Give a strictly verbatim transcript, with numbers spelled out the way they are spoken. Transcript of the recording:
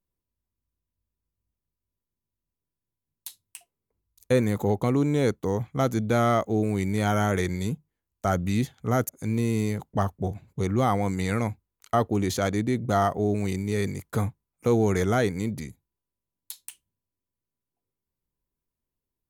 Ẹnì kọ̀ọ̀kan ló ní ẹ̀tọ́ láti dá ohun ìní ara rẹ̀ ní tàbí láti ní i papọ̀ pẹ̀lú àwọn mìíràn. A kò lè ṣàdédé gba ohun ìní ẹnìkan lọ́wọ́ rẹ̀ láì nídìí.